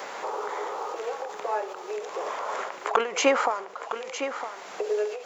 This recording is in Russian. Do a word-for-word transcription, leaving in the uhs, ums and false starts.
включи фанк включи фанк